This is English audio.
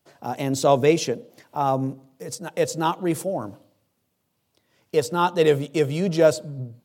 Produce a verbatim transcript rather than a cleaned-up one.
uh, and salvation. Um, it's not, it's not reform. It's not that if, if you just